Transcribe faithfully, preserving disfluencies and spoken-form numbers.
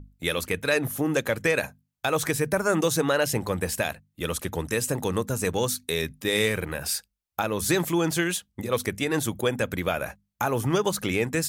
y a los que traen funda cartera, a los que se tardan dos semanas en contestar y a los que contestan con notas de voz eternas, a los influencers y a los que tienen su cuenta privada, a los nuevos clientes